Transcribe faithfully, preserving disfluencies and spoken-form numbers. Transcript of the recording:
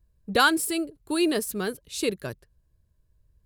Dancing کوٗیٖنس منٛز شرکت۔